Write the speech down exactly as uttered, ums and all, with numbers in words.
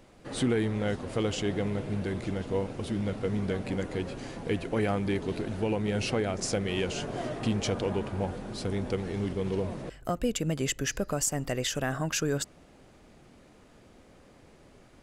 Szüleimnek, a feleségemnek, mindenkinek az ünnepe, mindenkinek egy, egy ajándékot, egy valamilyen saját személyes kincset adott ma, szerintem, én úgy gondolom. A pécsi megyéspüspök a szentelés során hangsúlyozta,